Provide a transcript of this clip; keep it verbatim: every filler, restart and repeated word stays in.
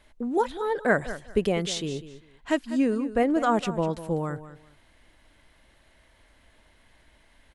"What on earth," began she, "have you been with Archibald for?"